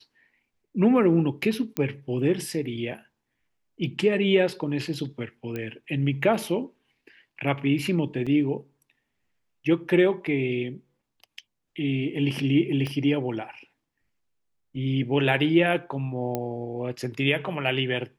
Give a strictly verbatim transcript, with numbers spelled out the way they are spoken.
Número uno, ¿qué superpoder sería? ¿Y qué harías con ese superpoder? En mi caso, rapidísimo te digo, yo creo que eh, elegir- elegiría volar. Y volaría como, sentiría como la libertad